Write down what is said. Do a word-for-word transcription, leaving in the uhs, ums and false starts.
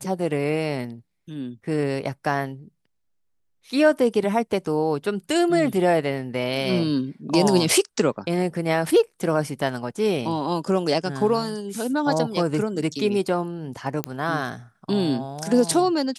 기차들은 음, 그 약간 끼어들기를 할 때도 좀 뜸을 음, 들여야 되는데, 음. 얘는 그냥 어, 휙 들어가. 얘는 그냥 휙 들어갈 수 있다는 어, 거지? 어, 그런 거. 약간 음, 그런, 어, 설명하자면 그 약간 느, 그런 느낌이. 느낌이 좀 음, 다르구나. 음. 그래서 어, 처음에는